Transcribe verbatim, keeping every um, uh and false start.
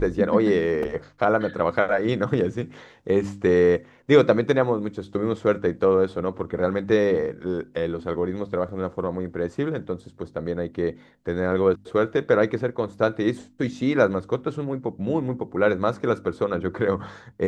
te decían, oye, jálame a trabajar ahí, ¿no? Y así. Este, digo, también teníamos muchos, tuvimos suerte y todo eso, ¿no? Porque realmente el- eh, los algoritmos trabajan de una forma muy impredecible, entonces pues también hay que tener algo de suerte, pero hay que ser constante. Y eso, y sí, las mascotas son muy, pop- muy, muy populares, más que las personas, yo creo.